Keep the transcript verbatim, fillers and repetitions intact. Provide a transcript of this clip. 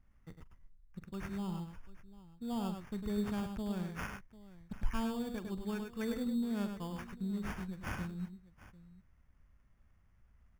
It was love. Love that goes out forth. A power that would work greater miracles than this you have seen.